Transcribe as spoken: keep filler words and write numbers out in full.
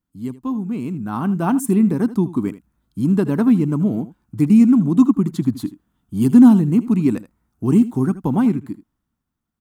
எப்பவுமே நான் தான் சிலிண்டரை தூக்குவேன். இந்த தடவை என்னமோ திடீர்னு முதுகு பிடிச்சுக்கிச்சு. எதுனாலன்னே புரியல. ஒரே குழப்பமா இருக்கு.